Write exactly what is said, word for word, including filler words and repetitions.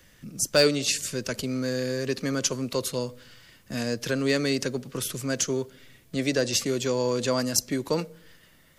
spełnić w takim rytmie meczowym to, co trenujemy i tego po prostu w meczu nie widać, jeśli chodzi o działania z piłką.